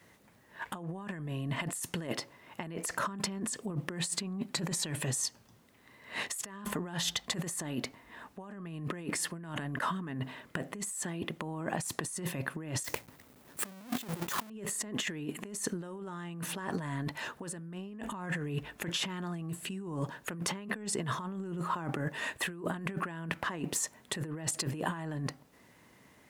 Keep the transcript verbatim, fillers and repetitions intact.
A water main had split, and its contents were bursting to the surface. Staff rushed to the site. Water main breaks were not uncommon, but this site bore a specific risk. For much of the twentieth century, this low-lying flatland was a main artery for channeling fuel from tankers in Honolulu Harbor through underground pipes to the rest of the island.